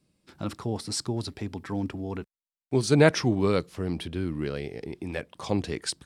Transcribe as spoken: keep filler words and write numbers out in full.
And of course, the scores of people drawn toward it. Well, it's a natural work for him to do, really, in that context.